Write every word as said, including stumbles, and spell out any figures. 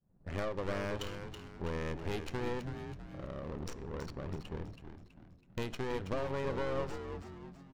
Herald of Ash with Hatred. Uh, let me see, where's my Hatred? Hatred, Vulnerable Oils.